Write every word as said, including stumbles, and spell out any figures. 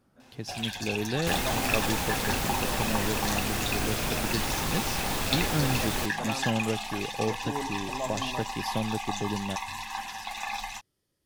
Kesinlikle öyle. Tabii çok çok ulaşabilirsiniz. Bir önceki, bir sonraki, ortaki, baştaki, sondaki bölümler